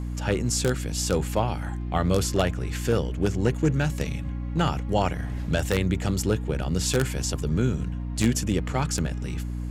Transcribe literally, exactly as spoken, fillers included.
Titan's surface so far are most likely filled with liquid methane, not water. Methane becomes liquid on the surface of the moon due to the approximately